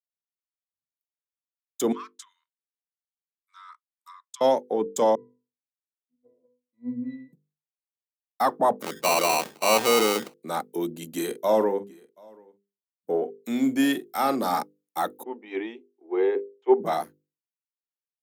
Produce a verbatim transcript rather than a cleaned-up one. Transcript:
Tomato na-atọ ụtọ ndị akpapụtara ọhụrụ na ogige ọrụ bụ ndị a na-akụbiri wee tụba